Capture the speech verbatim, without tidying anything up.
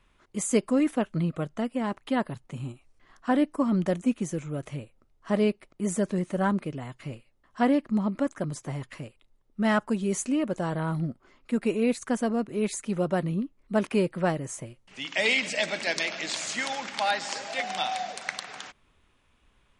इससे कोई फर्क नहीं पड़ता कि आप क्या करते हैं। हर एक को हमदर्दी की जरूरत है, हर एक इज्जत और एहतराम के लायक है, हर एक मोहब्बत का मुस्तहिक है। मैं आपको ये इसलिए बता रहा हूँ क्योंकि एड्स का सबब एड्स की वबा नहीं बल्कि एक वायरस है। The AIDS epidemic is fueled by stigma.